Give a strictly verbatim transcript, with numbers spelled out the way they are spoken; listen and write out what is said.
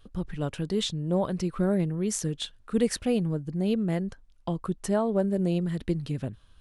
popular tradition nor antiquarian research could explain what the name meant or could tell when the name had been given.